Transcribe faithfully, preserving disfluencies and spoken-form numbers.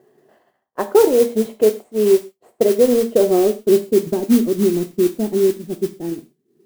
Ako riešiš, keď si v strede niečoho, proste dva dní od nemocnice a niečo sa ti stane?